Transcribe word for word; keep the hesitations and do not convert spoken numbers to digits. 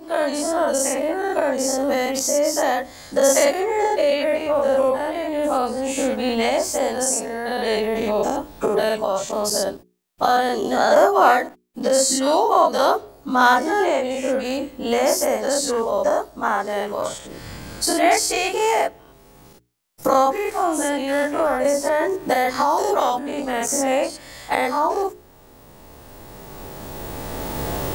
The second condition where it says that the second derivative of the total unit function should be less than the second derivative of the total cost function. Or in other words, the slope of the marginal limit should be less than the slope of the marginal cost. So let's take a profit function here to understand that how the profit is maximized and how the